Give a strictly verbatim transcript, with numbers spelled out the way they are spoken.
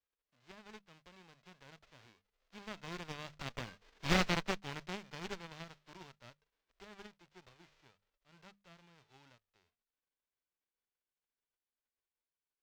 ज्यावेळी कंपनीमध्ये दडपशाही किंवा गैरव्यवस्थापन यासारखे कोणतेही गैरव्यवहार सुरू होतात त्यावेळी तिचे भविष्य अंधकारमय होऊ लागते.